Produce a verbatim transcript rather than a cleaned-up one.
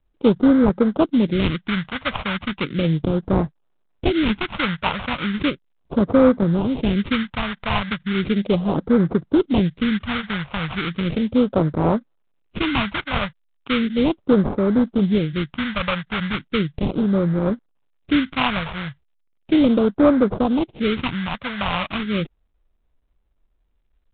Thủy Kim là cung cấp một loại tìm các vật số cho cộng đồng tay ca. Các nhà phát triển tạo ra ứng dụng, trò chơi và nhãn dán trên tay ca được người dùng của họ thường trực tiếp bằng phim thay vì phải dựa vào doanh thu quảng cáo. Trong bài viết này, King Black tuyển số đi tìm hiểu về Kim và đồng tiền điện tử ca i em nhé. Kim ca là gì? Khi lần đầu tiên được ra mắt dưới dạng mã thông báo a rờ